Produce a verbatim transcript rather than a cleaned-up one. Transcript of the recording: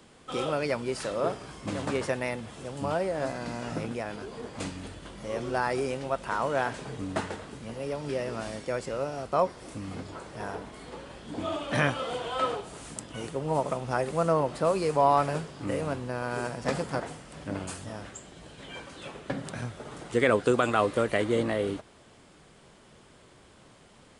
Chuyển qua cái dòng dây sữa, dòng dây Chanel, dòng mới uh, hiện giờ nè. Thì em lai với những Bách Thảo ra, ừ. những cái giống dê mà cho sữa tốt. Ừ. À. Thì cũng có một đồng thời cũng có nuôi một số dây bo nữa để ừ. mình uh, sản xuất thịt. À. À. Với cái đầu tư ban đầu cho trại dê này